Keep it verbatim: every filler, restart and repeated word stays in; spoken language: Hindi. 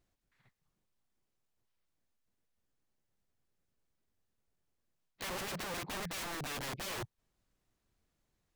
तो वो तो हमको भी टाइम नहीं दे रहे क्या?